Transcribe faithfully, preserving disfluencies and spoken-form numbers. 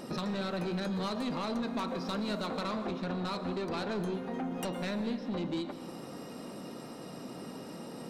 सामने आ रही है। माजी हाल में पाकिस्तानी अदाकाराओं की शर्मनाक वीडियो वायरल हुई तो फैमिलीज ने भी